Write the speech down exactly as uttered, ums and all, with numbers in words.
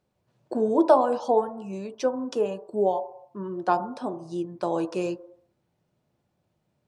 古代漢語中嘅國唔等同現代嘅